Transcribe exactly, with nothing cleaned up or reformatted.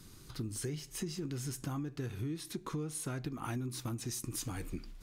achtundsechzig und das ist damit der höchste Kurs seit dem einundzwanzigsten zweiten